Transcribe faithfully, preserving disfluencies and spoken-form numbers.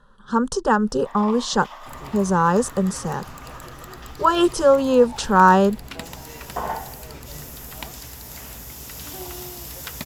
Humpty Dumpty only shut his eyes and said, "Wait till you've tried."